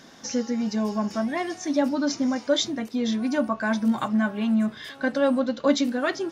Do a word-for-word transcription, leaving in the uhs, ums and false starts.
Если это видео вам понравится, я буду снимать точно такие же видео по каждому обновлению, которые будут очень коротенькие.